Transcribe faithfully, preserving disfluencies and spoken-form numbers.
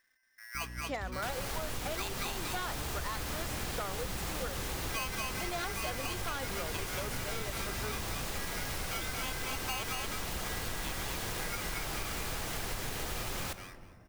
Camera, it was anything but for actress Scarlett Stewart. The now seventy-five-year-old is most famous for her...